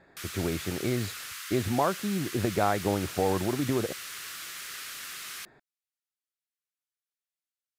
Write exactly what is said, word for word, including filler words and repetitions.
situation. Is is Markey the guy going forward? What do we do with it?